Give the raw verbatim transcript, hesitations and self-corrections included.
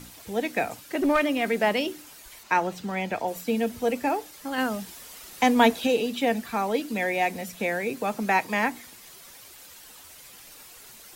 Politico. Good morning, everybody. Alice Miranda Olstein of Politico. Hello. And my K H N colleague, Mary Agnes Carey. Welcome back, Mac.